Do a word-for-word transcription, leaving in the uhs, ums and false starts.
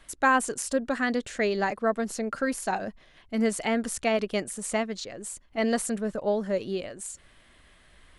Sparset stood behind a tree like Robinson Crusoe in his ambuscade against the savages, and listened with all her ears.